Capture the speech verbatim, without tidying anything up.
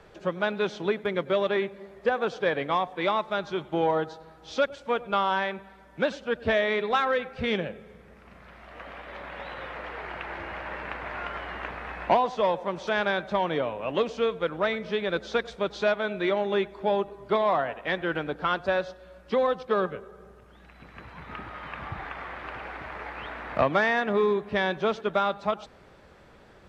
Tremendous leaping ability, devastating off the offensive boards. Six foot nine, Mister K, Larry Keenan. Also from San Antonio, elusive and rangy, and at six foot seven, the only, quote, guard entered in the contest, George Gervin. A man who can just about touch